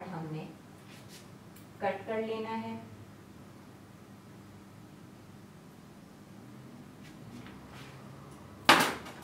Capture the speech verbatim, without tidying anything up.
हमने कट कर लेना है।